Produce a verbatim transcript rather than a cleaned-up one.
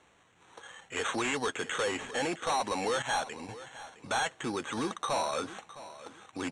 If we were to trace any problem we're having back to its root cause, we